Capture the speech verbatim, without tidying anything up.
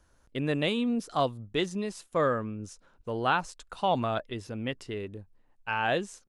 In the names of business firms, the last comma is omitted, as